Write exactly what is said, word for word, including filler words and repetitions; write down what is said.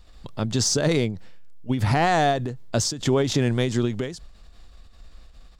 I'm just saying we've had a situation in Major League Baseball